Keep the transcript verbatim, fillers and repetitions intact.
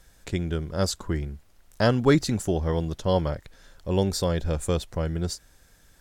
Kingdom as Queen, and waiting for her on the tarmac alongside her first Prime Minister.